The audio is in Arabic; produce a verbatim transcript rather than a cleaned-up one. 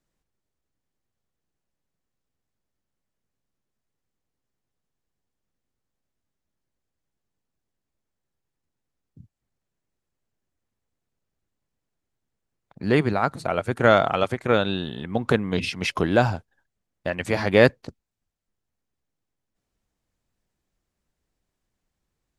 ليه؟ بالعكس، على فكرة على فكرة ال- ممكن مش مش كلها. يعني في حاجات.